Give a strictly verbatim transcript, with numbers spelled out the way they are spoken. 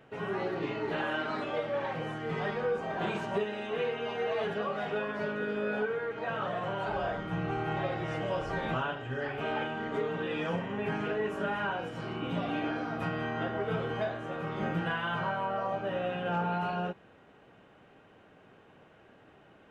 These days are never gone. My dreams are the only place I see you. Now that I